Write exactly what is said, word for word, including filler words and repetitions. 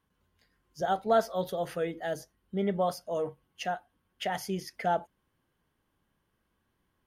The Atlas also offered as minibus or ch- chassis cab.